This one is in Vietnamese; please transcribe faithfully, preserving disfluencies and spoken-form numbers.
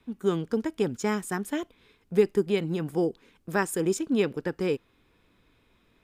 tăng cường công tác kiểm tra, giám sát, việc thực hiện nhiệm vụ và xử lý trách nhiệm của tập thể.